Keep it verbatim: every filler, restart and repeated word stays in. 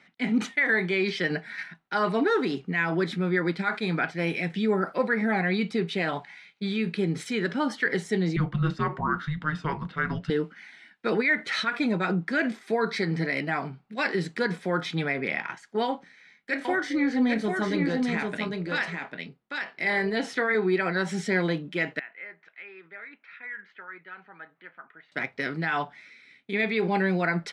interrogation of a movie. Now, which movie are we talking about today? If you are over here on our YouTube channel, you can see the poster as soon as you open this up. We're actually based on the title too. But we are talking about Good Fortune today. Now, what is good fortune, you maybe ask? Well, good fortune oh, usually means something good's happening. Something good's happening. But in this story, we don't necessarily get that. It's a very tired story done from a different perspective. Now, you may be wondering what I'm